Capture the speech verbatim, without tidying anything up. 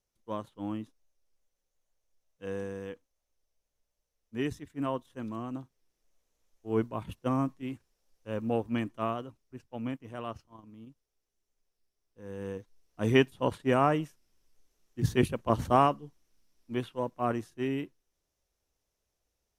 situações. É, nesse final de semana foi bastante é, movimentada, principalmente em relação a mim. É, as redes sociais, de sexta passado, começou a aparecer